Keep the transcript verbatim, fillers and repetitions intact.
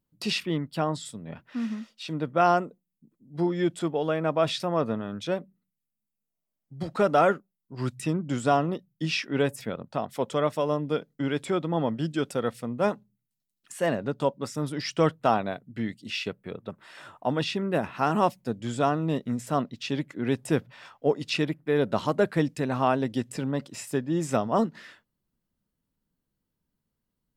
müthiş bir imkan sunuyor. Hı hı. Şimdi ben bu YouTube olayına başlamadan önce bu kadar rutin, düzenli iş üretmiyordum. Tamam, fotoğraf alanında üretiyordum ama video tarafında senede toplasanız üç dört tane büyük iş yapıyordum. Ama şimdi her hafta düzenli insan içerik üretip o içerikleri daha da kaliteli hale getirmek istediği zaman